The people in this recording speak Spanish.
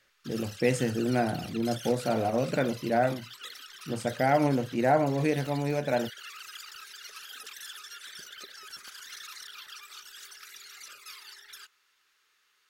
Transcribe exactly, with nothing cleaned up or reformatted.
de los peces de una, de una poza a la otra, los tirábamos, los sacábamos y los tirábamos. Vos vieras cómo iba atrás.